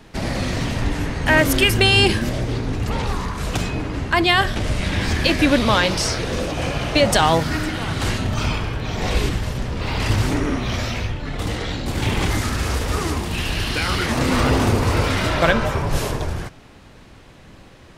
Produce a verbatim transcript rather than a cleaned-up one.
Uh, excuse me. Anya, if you wouldn't mind. Be a doll. Got him.